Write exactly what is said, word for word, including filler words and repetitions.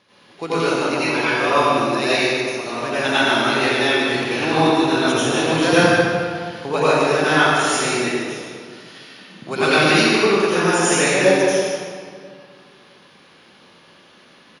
كل ده تقديم احترام من بدايه ربنا انعم علينا بنعمه الجنود ان انا مش ده هو اجتماع السيدات. ولما يجي كل اجتماع السيدات